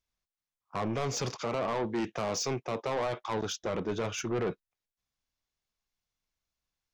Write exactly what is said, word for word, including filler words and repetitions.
Андан сырткары ал бейтаасым татаал айкалыштарды жакшы көрөт.